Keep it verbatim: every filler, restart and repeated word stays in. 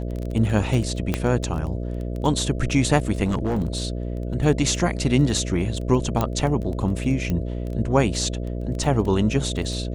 in her haste to be fertile, wants to produce everything at once, and her distracted industry has brought about terrible confusion and waste and terrible injustice.